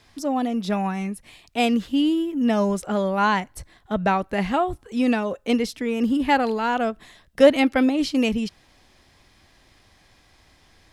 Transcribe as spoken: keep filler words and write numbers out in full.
on and joins, and he knows a lot about the health, you know, industry, and he had a lot of good information that he